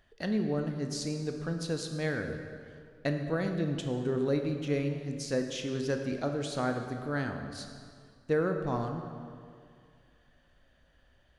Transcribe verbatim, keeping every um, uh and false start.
Anyone had seen the Princess Mary, and Brandon told her Lady Jane had said she was at the other side of the grounds. Thereupon,